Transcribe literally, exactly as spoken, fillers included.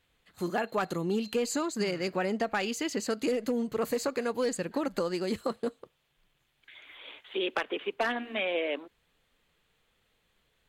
Juzgar cuatro mil quesos de, de cuarenta países, eso tiene un proceso que no puede ser corto, digo yo, ¿no? Sí, participan... Eh...